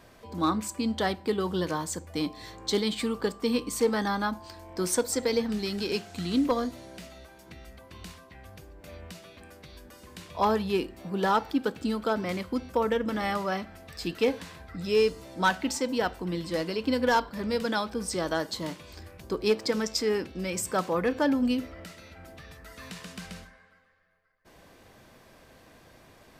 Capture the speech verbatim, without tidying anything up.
तमाम skin type के लोग लगा सकते हैं। चलें शुरू करते हैं इसे बनाना। तो सबसे पहले हम लेंगे एक क्लीन बॉल और ये गुलाब की पत्तियों का मैंने खुद पाउडर बनाया हुआ है, ठीक है। ये मार्केट से भी आपको मिल जाएगा, लेकिन अगर आप घर में बनाओ तो ज़्यादा अच्छा है। तो एक चम्मच मैं इसका पाउडर का लूँगी।